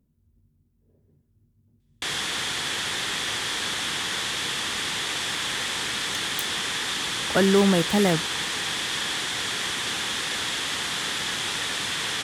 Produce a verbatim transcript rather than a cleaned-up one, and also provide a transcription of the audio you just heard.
Ƙwallo mai kalar